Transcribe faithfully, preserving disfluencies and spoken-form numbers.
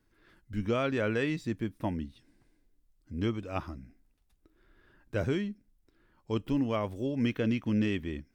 Bugalia leis e pep famille. Neubet ahan. Da hui, o ton war vro mécanique ou neve.